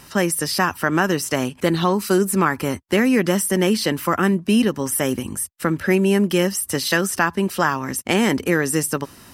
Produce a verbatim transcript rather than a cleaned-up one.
place to shop for Mother's Day than Whole Foods Market. They're your destination for unbeatable savings, from premium gifts to show-stopping flowers and irresistible